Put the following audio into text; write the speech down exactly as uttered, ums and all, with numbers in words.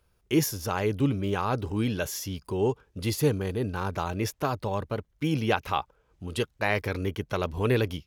اس زائد المیعاد ہوئی لسی کو جسے میں نے نادانستہ طور پر پی لیا تھا مجھے قے کرنے کی طلب ہونے لگی۔